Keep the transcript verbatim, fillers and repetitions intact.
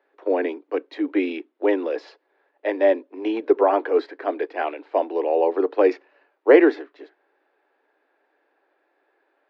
pointing, but to be winless, and then need the Broncos to come to town and fumble it all over the place. Raiders have just